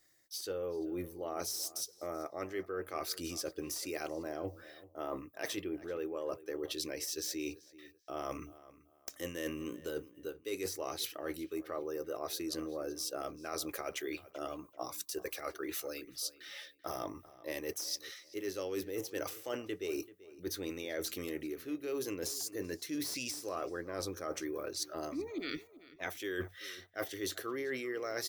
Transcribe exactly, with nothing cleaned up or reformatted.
So we've lost uh, Andrei Burakovsky. He's up in Seattle now, um, actually doing really well up there, which is nice to see. Um, and then the the biggest loss, arguably probably of the offseason, was um, Nazem Kadri um, off to the Calgary Flames. Um, and it's it has always been it's been a fun debate between the Avs community of who goes in the in the two C slot where Nazem Kadri was. Um, mm. After after his career year last